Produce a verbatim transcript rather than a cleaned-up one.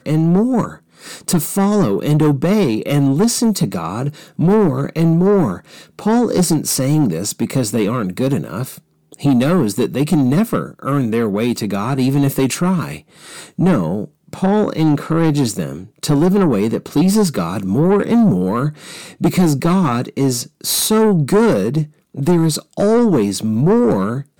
and more, to follow and obey and listen to God more and more. Paul isn't saying this because they aren't good enough. He knows that they can never earn their way to God even if they try. No, Paul encourages them to live in a way that pleases God more and more because God is so good, there is always more